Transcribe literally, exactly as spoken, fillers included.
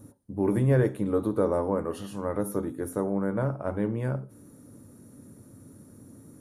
Burdinarekin lotuta dagoen osasun arazorik ezagunena anemia